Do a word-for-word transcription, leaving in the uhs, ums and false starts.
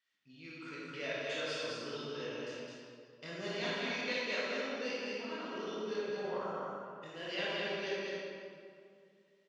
you could get just a little bit, and then after you get that little bit, you want a little bit more, and then after you get that